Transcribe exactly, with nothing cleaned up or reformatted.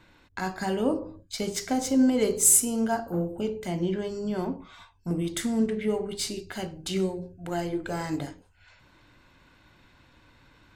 Akalo kye kika ky'emmere ekisinga okwettanirwa ennyo mu bitundu by'obukiikaddyo bwa Uganda.